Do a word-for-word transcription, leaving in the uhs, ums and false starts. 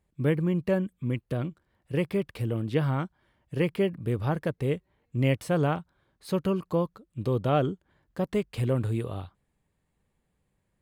Badminton ᱢᱤᱫᱴᱟᱝ racket ᱠᱷᱮᱞᱳᱰ ᱡᱟᱦᱟᱸ ᱨᱮᱠᱮᱴ ᱵᱮᱵᱷᱟᱨ ᱠᱟᱛᱮ ᱱᱮᱴ ᱥᱟᱞᱟᱜ ᱥᱚᱴᱚᱞᱠᱚᱠ ᱫᱚ ᱫᱟᱞ ᱠᱟᱛᱮ ᱠᱷᱮᱞᱳᱰ ᱦᱩᱭᱩᱜᱼᱟ ᱾